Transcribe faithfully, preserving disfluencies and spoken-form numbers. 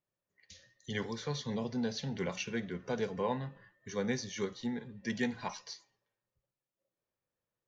Il reçoit son ordination de l'archevêque de Paderborn, Johannes Joachim Degenhardt.